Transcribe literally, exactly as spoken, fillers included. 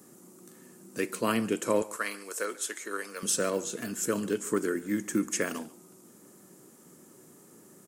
They climbed a tall crane without securing themselves and filmed it for their YouTube channel.